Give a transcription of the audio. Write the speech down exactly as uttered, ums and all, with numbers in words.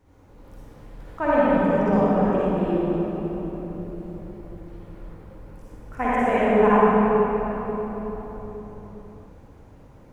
ก็ยังเห็นตัวโจทย์ปกติดีใครจะไปรู้ล่ะ